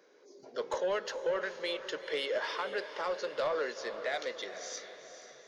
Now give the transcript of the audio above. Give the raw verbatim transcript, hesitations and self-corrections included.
The court ordered me to pay a hundred thousand dollars in damages.